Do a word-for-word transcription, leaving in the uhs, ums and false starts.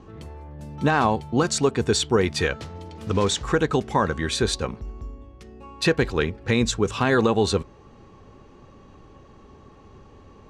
Now, let's look at the spray tip, the most critical part of your system. Typically, paints with higher levels of